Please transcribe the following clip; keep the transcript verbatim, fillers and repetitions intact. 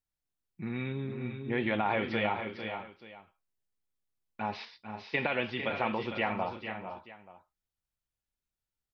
嗯，因为原来还有这样，那那现代人基本上都是这样的。